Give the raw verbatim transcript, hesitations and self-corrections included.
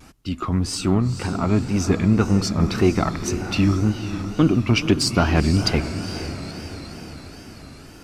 Die Kommission kann alle diese Änderungsanträge akzeptieren und unterstützt daher den Text.